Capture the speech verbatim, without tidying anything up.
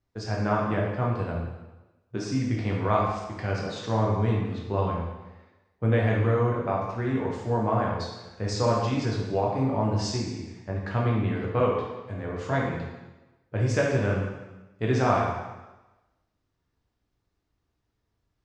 had not yet come to them. The sea became rough because a strong wind was blowing. When they had rowed about three or four miles, they saw Jesus walking on the sea and coming near the boat, and they were frightened. But he said to them, "It is I.